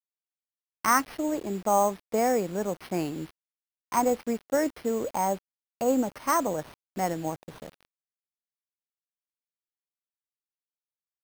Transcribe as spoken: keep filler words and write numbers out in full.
actually involves very little change and is referred to as ametabolous metamorphosis.